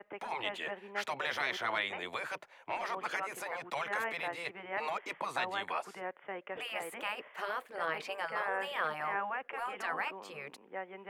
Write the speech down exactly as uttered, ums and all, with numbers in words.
Помните, что ближайший аварийный выход может находиться не только впереди, но и позади вас. The escape path lighting along the aisle will direct you